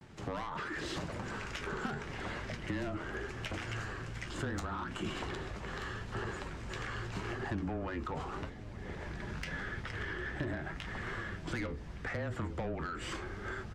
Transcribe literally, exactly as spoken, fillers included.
rocks. Yeah, it's very rocky. And Bullwinkle. Yeah, it's like a path of boulders.